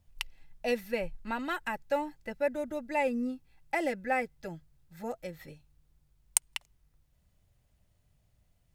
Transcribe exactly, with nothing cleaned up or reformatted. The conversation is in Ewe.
eve, mama atɔ̃, teƒeɖoɖo blaenyi, ele blaetɔ̃ vɔ eve.